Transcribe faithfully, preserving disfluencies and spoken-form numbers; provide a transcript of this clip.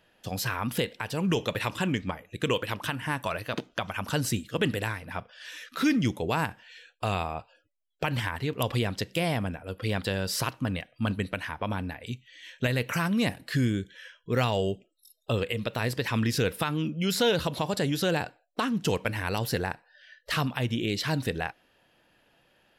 สอง สามเสร็จอาจจะต้องโดดกลับไปทำขั้นหนึ่งใหม่หรือกระโดดไปทำขั้นห้าก่อนแล้วกลับกลับมาทำขั้นสี่ก็เป็นไปได้นะครับขึ้นอยู่กับว่าเอ่อปัญหาที่เราพยายามจะแก้มันอะเราพยายามจะซัดมันเนี่ยมันเป็นปัญหาประมาณไหนหลายๆครั้งเนี่ยคือเราเอ่อ empathize ไปทำ research ฟัง user ทำความเข้าใจ user แล้วตั้งโจทย์ปัญหาเราเสร็จแล้วทำ ideation เสร็จแล้ว